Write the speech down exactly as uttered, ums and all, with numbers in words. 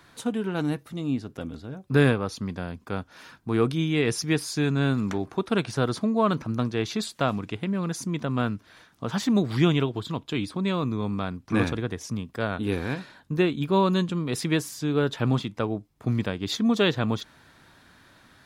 처리를 하는 해프닝이 있었다면서요? 네, 맞습니다. 그러니까 뭐 여기에 에스비에스는 뭐 포털의 기사를 송고하는 담당자의 실수다 뭐 이렇게 해명을 했습니다만 어, 사실 뭐 우연이라고 볼 수는 없죠. 이 손혜원 의원만 불러 네. 처리가 됐으니까. 예. 근데 이거는 좀 에스비에스가 잘못이 있다고 봅니다. 이게 실무자의 잘못이